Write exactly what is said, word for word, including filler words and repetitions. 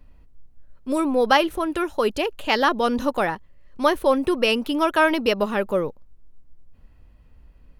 মোৰ মোবাইল ফোনটোৰ সৈতে খেলা বন্ধ কৰা। মই ফোনটো বেংকিঙৰ কাৰণে ব্যৱহাৰ কৰোঁ।